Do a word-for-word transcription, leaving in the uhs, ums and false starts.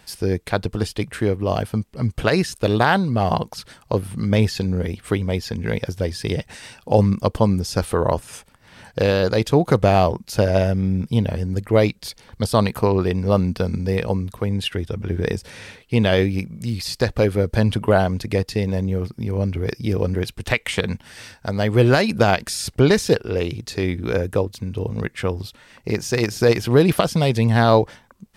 the Kataballistic Tree of Life, and, and place the landmarks of Masonry, Freemasonry, as they see it, on upon the Sephiroth. Uh, they talk about, um, you know, in the Great Masonic Hall in London, the, on Queen Street, I believe it is, you know, you, you step over a pentagram to get in, and you're you're under it, you're under its protection, and they relate that explicitly to uh, Golden Dawn rituals. It's it's it's really fascinating how